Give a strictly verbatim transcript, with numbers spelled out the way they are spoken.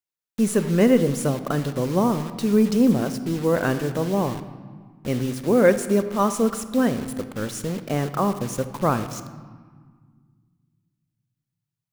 He submitted himself unto the law to redeem us who were under the law. In these words, the apostle explains the person and office of Christ.